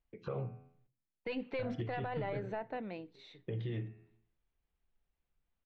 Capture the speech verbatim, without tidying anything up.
Então, Tem que ter muito que aqui trabalhar, exatamente. tem que